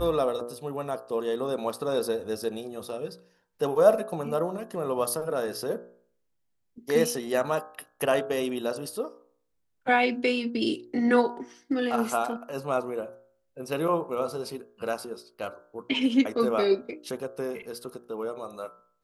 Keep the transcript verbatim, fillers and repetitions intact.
la verdad es muy buen actor y ahí lo demuestra desde, desde niño, ¿sabes? Te voy a recomendar una que me lo vas a agradecer, Ok. que se llama Cry Baby, ¿la has visto? Cry Baby. No, no lo he visto. Ajá, es más, mira, en serio me vas a decir gracias, Caro, por- ahí te Ok, va. ok. Chécate esto que te voy a mandar.